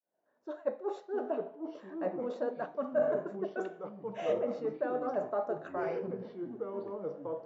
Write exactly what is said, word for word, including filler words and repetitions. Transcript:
So I pushed her down. I pushed her down. And she fell down and started crying.